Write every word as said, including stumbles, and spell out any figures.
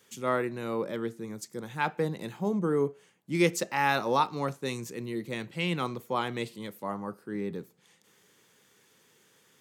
You should already know everything that's going to happen. In Homebrew, you get to add a lot more things in your campaign on the fly, making it far more creative.